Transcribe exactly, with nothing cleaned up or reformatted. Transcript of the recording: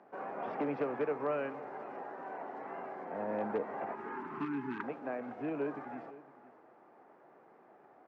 Just giving himself a bit of room. And nicknamed Zulu because he's